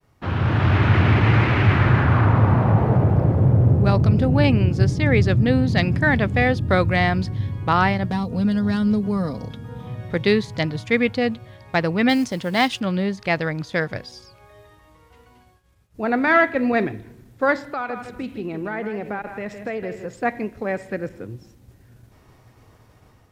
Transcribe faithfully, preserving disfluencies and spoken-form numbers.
Welcome to Wings, a series of news and current affairs programs by and about women around the world, produced and distributed by the Women's International News Gathering Service. When American women first started speaking and writing about their status as second-class citizens,